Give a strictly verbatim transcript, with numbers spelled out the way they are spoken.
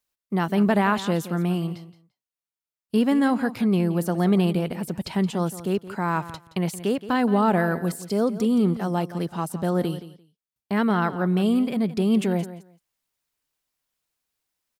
Nothing but ashes remained. Even though her canoe was eliminated as a potential escape craft, an escape by water was still deemed a likely possibility. Emma remained in a dangerous